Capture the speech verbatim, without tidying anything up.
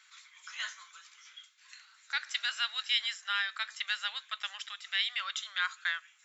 как тебя зовут, я не знаю как тебя зовут, потому что у тебя имя очень мягкое.